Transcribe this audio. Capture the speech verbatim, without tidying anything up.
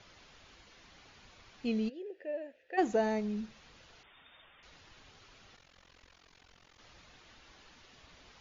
Ильинка в Казани.